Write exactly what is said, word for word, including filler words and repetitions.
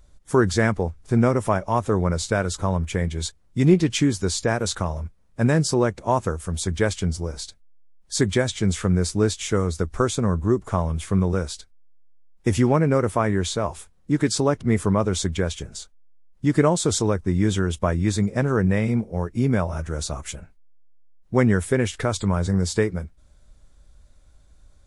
For example, to notify author when a status column changes, you need to choose the status column, and then select author from suggestions list. Suggestions from this list shows the person or group columns from the list. If you want to notify yourself, you could select me from other suggestions. You can also select the users by using enter a name or email address option. When you're finished customizing the statement,